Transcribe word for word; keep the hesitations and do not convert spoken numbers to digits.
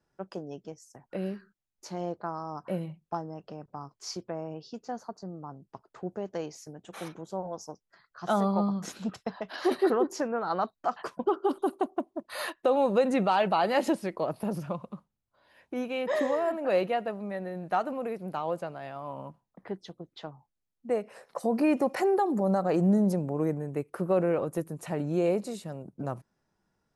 그렇게 얘기했어요. 에? 제가 에. 만약에 막 집에 희재 사진만 막 도배돼 있으면 조금 무서워서 갔을 것 어, 같은데 그렇지는 않았다고. 너무 왠지 말 많이 하셨을 것 같아서. 이게 좋아하는 거 얘기하다 보면은 나도 모르게 좀 나오잖아요. 그쵸, 그쵸. 근데 거기도 팬덤 문화가 있는지 모르겠는데 그거를 어쨌든 잘 이해해 주셨나